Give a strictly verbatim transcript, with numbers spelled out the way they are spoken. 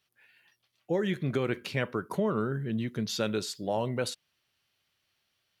Or you can go to Camper Corner and you can send us long messages